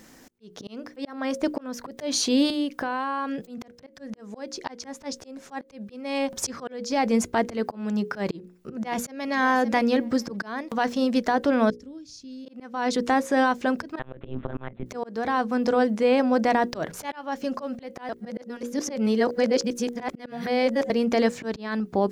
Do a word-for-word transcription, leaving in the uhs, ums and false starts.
speaking. Ea mai este cunoscută și ca interpretul de voci, aceasta știind foarte bine psihologia din spatele comunicării. De asemenea, Daniel Buzdugan va fi invitatul nostru și ne va ajuta să aflăm cât mai multe informații. Teodora având rol de moderator. Seara va fi completată de Dumnezeu Sernilă, cu de știți, Părintele Florian Pop,